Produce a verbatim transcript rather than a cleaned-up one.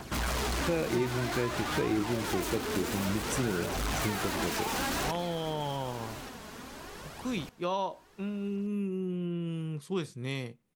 か英文解読か英文法かっていうこのみっつの選択だと。ああ、得意。いや、うーん、そうですね。